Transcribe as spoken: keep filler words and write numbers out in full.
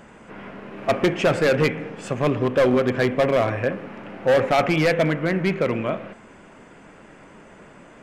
अपेक्षा से अधिक सफल होता हुआ दिखाई पड़ रहा है और साथ ही यह कमिटमेंट भी करूंगा